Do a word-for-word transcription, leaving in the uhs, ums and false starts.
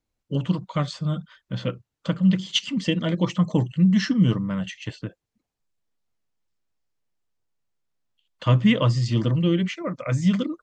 Oturup karşısına mesela takımdaki hiç kimsenin Ali Koç'tan korktuğunu düşünmüyorum ben açıkçası. Tabii Aziz Yıldırım'da öyle bir şey vardı. Aziz Yıldırım